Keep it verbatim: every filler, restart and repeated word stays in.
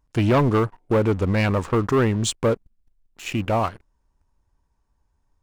The younger wedded the man of her dreams, but she died.